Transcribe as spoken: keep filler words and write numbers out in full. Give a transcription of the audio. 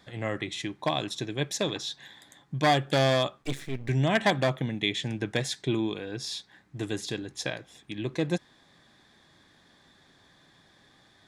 in order to issue calls to the web service. But uh, if you do not have documentation, the best clue is the WSDL itself. You look at the